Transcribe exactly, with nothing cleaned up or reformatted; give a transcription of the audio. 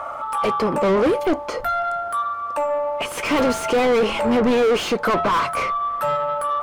I don't believe it. It's kind of scary. Maybe you should go back.